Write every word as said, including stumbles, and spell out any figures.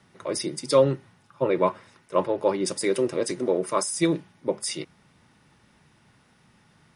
改善之中。康利話，特朗普過去二十四個鐘頭一直都冇發燒，目前